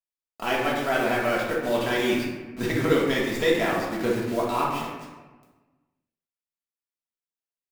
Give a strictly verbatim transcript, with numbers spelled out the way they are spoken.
I'd much rather have a strip mall Chinese than go to a fancy steakhouse because it's more options.